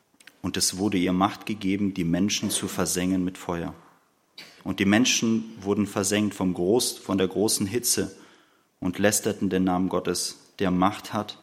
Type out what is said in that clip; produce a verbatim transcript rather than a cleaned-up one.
Und es wurde ihr Macht gegeben, die Menschen zu versengen mit Feuer. Und die Menschen wurden versengt vom Groß, von der großen Hitze und lästerten den Namen Gottes, der Macht hat